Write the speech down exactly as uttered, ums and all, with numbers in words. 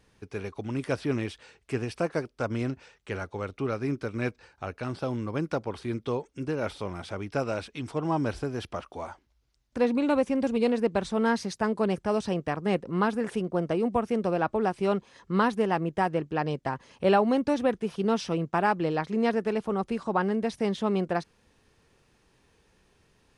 de telecomunicaciones, que destaca también que la cobertura de Internet alcanza un noventa por ciento de las zonas habitadas, informa Mercedes Pascua. tres mil novecientos millones de personas están conectados a Internet, más del cincuenta y uno por ciento de la población, más de la mitad del planeta. El aumento es vertiginoso, imparable. Las líneas de teléfono fijo van en descenso, mientras